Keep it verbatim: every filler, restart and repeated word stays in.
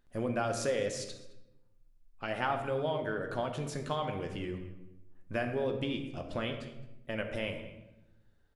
And when thou sayest, I have no longer a conscience in common with you, then will it be a plaint and a pain.